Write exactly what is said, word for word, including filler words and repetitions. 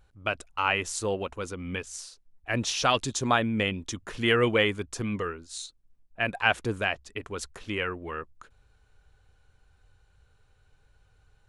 But I saw what was amiss, and shouted to my men to clear away the timbers, and after that it was clear work.